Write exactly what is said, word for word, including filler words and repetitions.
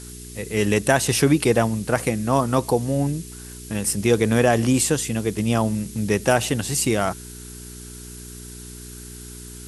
el detalle. Yo vi que era un traje no, no común, en el sentido que no era liso, sino que tenía un, un detalle, no sé si a